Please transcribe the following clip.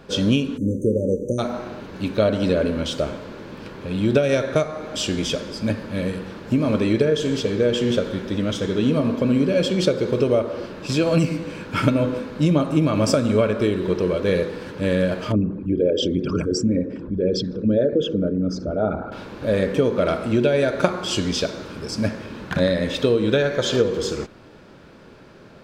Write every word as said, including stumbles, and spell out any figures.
に向けられた怒りでありました。ユダヤ化主義者ですね。今までユダヤ主義者、ユダヤ主義者と言ってきましたけど、今もこのユダヤ主義者という言葉、非常にあの 今, 今まさに言われている言葉で、えー、反ユダヤ主義とかですね、ユダヤ主義とかもややこしくなりますから、えー、今日からユダヤ化主義者ですね、えー、人をユダヤ化しようとする。